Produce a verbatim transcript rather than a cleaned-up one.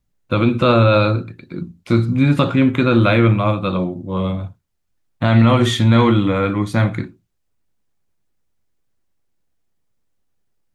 طب انت تديني تقييم كده للعيبة النهاردة لو يعني من أول الشناوي ل- لوسام كده.